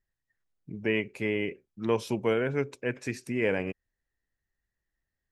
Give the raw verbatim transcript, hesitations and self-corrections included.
de que los superhéroes existieran